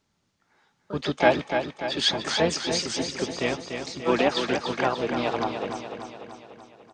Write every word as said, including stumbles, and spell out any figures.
Au total, ce sont treize de ces hélicoptères qui volèrent sous la cocarde néerlandaise.